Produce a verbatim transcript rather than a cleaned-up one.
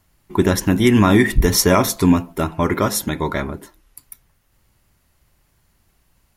Kuidas nad ilma ühtesse astumata orgasme kogevad.